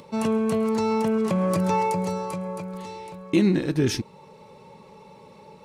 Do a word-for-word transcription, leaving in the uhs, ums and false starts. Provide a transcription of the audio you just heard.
In addition,